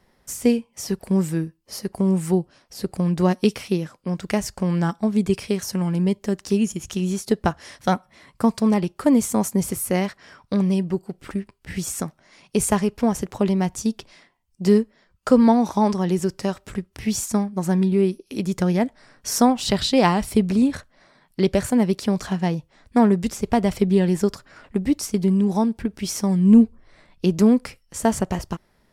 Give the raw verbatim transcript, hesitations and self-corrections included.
sait ce qu'on veut, ce qu'on vaut, ce qu'on doit écrire, ou en tout cas ce qu'on a envie d'écrire selon les méthodes qui existent, qui n'existent pas. Enfin, quand on a les connaissances nécessaires, on est beaucoup plus puissant. Et ça répond à cette problématique de comment rendre les auteurs plus puissants dans un milieu éditorial sans chercher à affaiblir les personnes avec qui on travaille. Non, le but, c'est pas d'affaiblir les autres. Le but, c'est de nous rendre plus puissants, nous. Et donc, ça, ça passe pas.